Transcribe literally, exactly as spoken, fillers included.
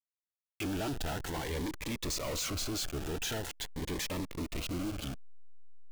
Im Landtag war er Mitglied des Ausschusses für Wirtschaft, Mittelstand und Technologie.